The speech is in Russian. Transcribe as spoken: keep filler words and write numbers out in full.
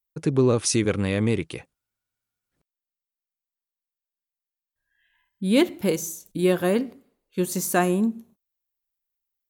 Ты была в Северной Америке. Երբ ես եղել Հյուսիսային